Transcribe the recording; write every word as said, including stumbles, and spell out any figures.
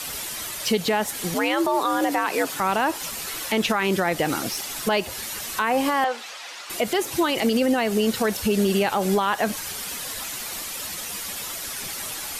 to just ramble on about your product and try and drive demos. Like I have, at this point, I mean, even though I lean towards paid media, a lot of